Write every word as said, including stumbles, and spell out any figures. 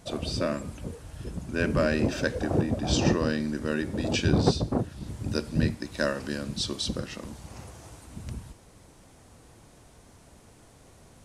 of sand, thereby effectively destroying the very beaches that make the Caribbean so special.